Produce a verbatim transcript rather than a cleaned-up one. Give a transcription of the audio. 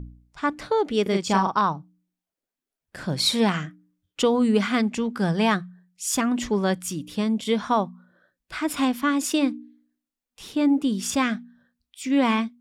他特别的骄傲。可是啊，周瑜和诸葛亮相处了几天之后，他才发现天底下居然